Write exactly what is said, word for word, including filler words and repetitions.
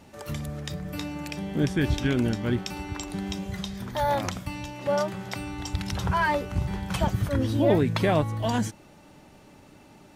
What is it you're doing there, buddy? Um, well, I cut from here. Holy cow, it's awesome.